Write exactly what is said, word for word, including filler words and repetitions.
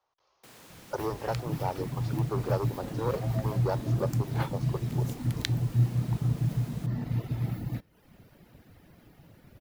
Rientrato in Italia e conseguito il grado di maggiore, fu inviato sulla flotilla Vasco Ligure.